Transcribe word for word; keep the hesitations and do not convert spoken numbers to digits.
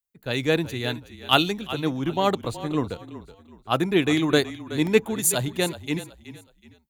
കൈകാര്യം ചെയ്യാൻ അല്ലെങ്കിൽ തന്നെ ഒരുപാട് പ്രശ്നങ്ങളുണ്ട്. അതിന്റെ ഇടയിലൂടെ നിന്നെ കൂടി സഹിക്കാൻ എനിക്ക്